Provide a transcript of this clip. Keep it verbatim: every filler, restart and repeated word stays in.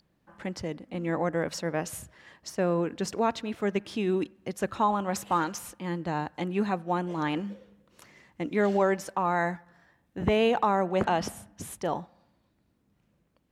printed in your order of service. So just watch me for the cue. It's a call and response, and uh, and you have one line. And your words are, "They are with us still."